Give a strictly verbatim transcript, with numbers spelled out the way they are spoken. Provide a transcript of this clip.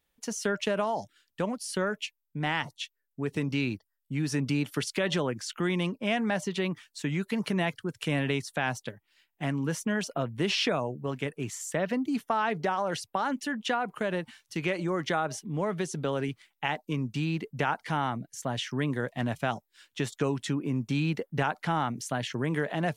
to search at all. Don't search, match with Indeed. Use Indeed for scheduling, screening, and messaging so you can connect with candidates faster. And listeners of this show will get a seventy-five dollars sponsored job credit to get your jobs more visibility at Indeed.com slash Ringer NFL. Just go to Indeed.com slash Ringer NFL